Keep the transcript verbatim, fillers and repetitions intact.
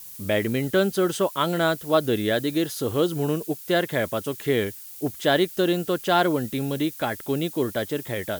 Badminton चडसो आंगणांत वा दर्यादेगेर सहज म्हुणून उक्त्यार खेळपाचो खेळ, उपचारीक तरेन तो चार वण्टींमदीं काटकोनी कोर्टाचेर खेळटात.